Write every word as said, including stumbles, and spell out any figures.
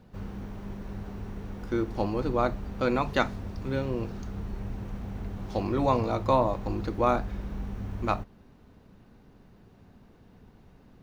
คือผมรู้สึกว่าเออนอกจากเรื่องผมร่วงแล้วก็ผมรู้สึกว่าแบบ